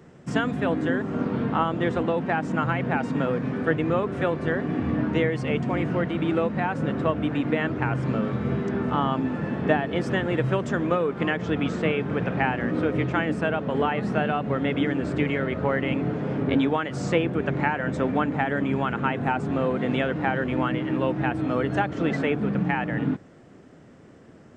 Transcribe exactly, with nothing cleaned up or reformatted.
Some filter, um, there's a low pass and a high pass mode. For the Moog filter, there's a twenty-four D B low pass and a twelve D B band pass mode. Um, that incidentally, the filter mode can actually be saved with the pattern. So if you're trying to set up a live setup, or maybe you're in the studio recording and you want it saved with the pattern, so one pattern you want a high pass mode and the other pattern you want it in low pass mode, it's actually saved with the pattern.